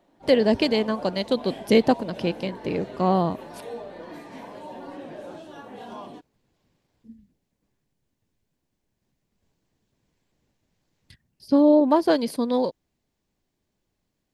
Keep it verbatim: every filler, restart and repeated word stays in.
ってるだけでなんかね、ちょっと贅沢な経験っていうか、そう、まさにその